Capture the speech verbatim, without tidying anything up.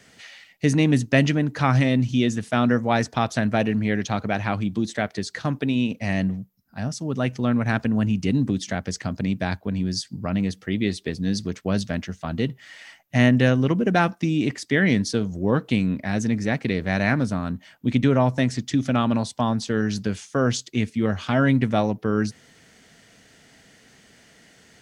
His name is Benjamin Cahen. He is the founder of Wise Pops. I invited him here to talk about how he bootstrapped his company. And I also would like to learn what happened when he didn't bootstrap his company back when he was running his previous business, which was venture funded, and a little bit about the experience of working as an executive at Amazon. We could do it all thanks to two phenomenal sponsors. The first, if you're hiring developers,